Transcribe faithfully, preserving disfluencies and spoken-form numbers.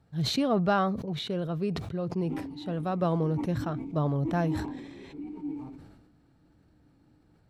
השיר הבא הוא של רביד פלוטניק, שלווה בארמונותיך, בארמונותייך.